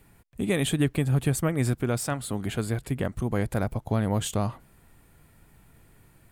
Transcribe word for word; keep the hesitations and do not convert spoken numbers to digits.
Igen, és egyébként, hogyha ezt megnézed, például a Samsung is azért igen próbálja telepakolni most a